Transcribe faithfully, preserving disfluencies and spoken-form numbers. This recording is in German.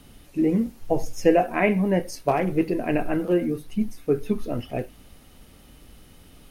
Häftling aus Zelle einhundertzwei wird in eine andere Justizvollzugsanstalt